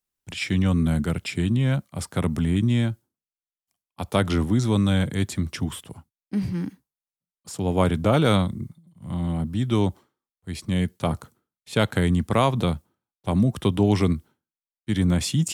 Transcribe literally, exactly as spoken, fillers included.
причиненное огорчение, оскорбление, а также вызванное этим чувство. Угу. Словарь Даля э, обиду поясняет так. «Всякая неправда тому, кто должен переносить